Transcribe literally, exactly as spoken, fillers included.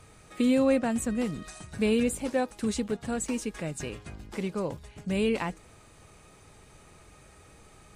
브이오에이 방송은 매일 새벽 두 시부터 세 시까지 그리고 매일 아침